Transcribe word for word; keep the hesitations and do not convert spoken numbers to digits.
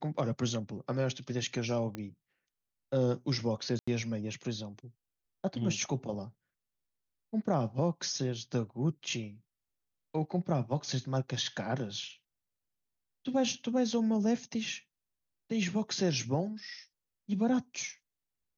Ora, por exemplo, a maior estupidez que eu já ouvi, uh, os boxers e as meias, por exemplo. Ah, tu, mas hum. desculpa lá. Comprar boxers da Gucci ou comprar boxers de marcas caras? Tu vais, tu vais a uma Lefties, tens boxers bons e baratos.